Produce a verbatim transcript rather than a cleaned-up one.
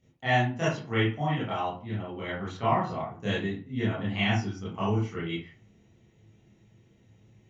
And that's a great point about, you know, where her scars are, that it, you know, enhances the poetry.